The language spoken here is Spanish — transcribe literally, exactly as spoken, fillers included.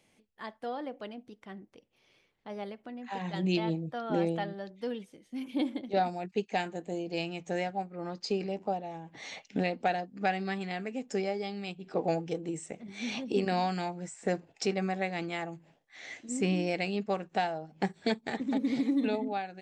A todo le ponen picante. Allá le ponen Ah, picante a divino, todo, hasta divino. los dulces. Yo amo el picante, te diré. En estos días compré unos chiles para, re- para, para imaginarme que estoy allá en México, como quien dice. Y no, no, ese chile me regañaron. Sí, Ujú. eran importados. Los guardé.